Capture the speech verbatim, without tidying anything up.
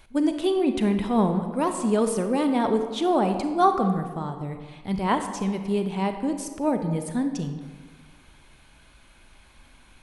When the king returned home, Graciosa ran out with joy to welcome her father and asked him if he had had good sport in his hunting.